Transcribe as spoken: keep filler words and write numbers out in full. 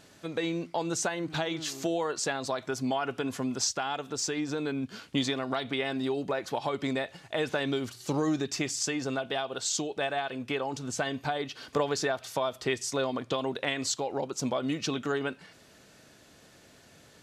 Haven't been on the same page for, it sounds like this might have been from the start of the season, and New Zealand Rugby and the All Blacks were hoping that as they moved through the test season they'd be able to sort that out and get onto the same page. But obviously after five tests, Leon MacDonald and Scott Robertson by mutual agreement